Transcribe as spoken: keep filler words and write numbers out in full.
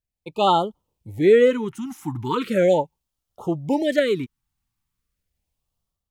काल वेळेर वचून फुटबॉल खेळ्ळो. खुब्ब मजा आयली.